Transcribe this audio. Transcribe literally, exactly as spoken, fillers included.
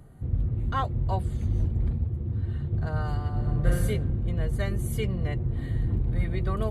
out of uh, the scene, in a sense, scene that we, we don't know